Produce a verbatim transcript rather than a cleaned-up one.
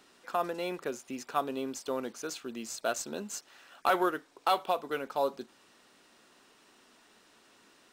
common name because these common names don't exist for these specimens. I were to, I'm probably going to call it the